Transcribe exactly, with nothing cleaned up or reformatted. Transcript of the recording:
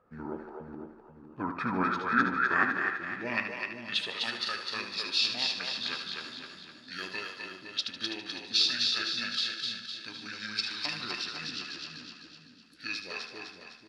Europe. There are two ways to deal with that. One is for high-tech towns with smart meters everywhere. The other is to build with the same techniques that we used hundreds of years ago. Here's why.